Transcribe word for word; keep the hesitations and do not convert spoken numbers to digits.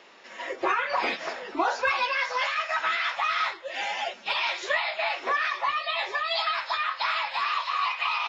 Dann muss man immer so lange warten! Ich will die Karte nicht verlieren!